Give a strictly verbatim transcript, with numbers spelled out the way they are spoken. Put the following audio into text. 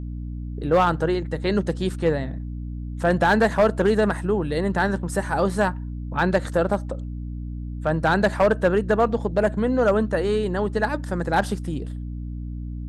اللي هو عن طريق انت كانه تكييف كده يعني. فانت عندك حوار التبريد ده محلول لان انت عندك مساحه اوسع وعندك اختيارات اكتر. فانت عندك حوار التبريد ده برضو خد بالك منه لو انت ايه ناوي تلعب، فما تلعبش كتير.